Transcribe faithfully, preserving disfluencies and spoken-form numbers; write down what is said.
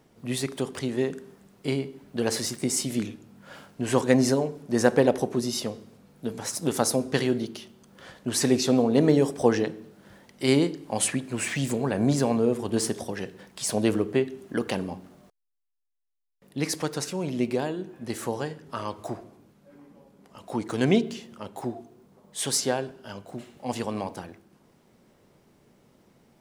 du secteur privé et de la société civile. Nous organisons des appels à propositions de façon périodique. Nous sélectionnons les meilleurs projets et ensuite nous suivons la mise en œuvre de ces projets qui sont développés localement. L'exploitation illégale des forêts a un coût. Un coût économique, un coût social et un coût environnemental.